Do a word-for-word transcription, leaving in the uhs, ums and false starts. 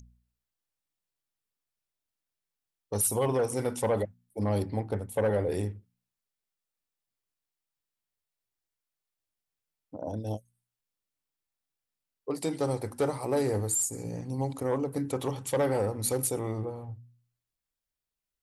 بس برضه عايزين نتفرج على نايت، ممكن نتفرج على ايه؟ انا قلت انت اللي هتقترح عليا، بس يعني ممكن اقول لك انت تروح تتفرج على مسلسل